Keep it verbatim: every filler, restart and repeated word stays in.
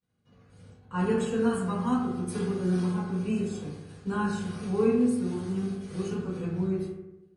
А якщо нас багато, то це буде набагато більше. Наші воїни сьогодні дуже потребують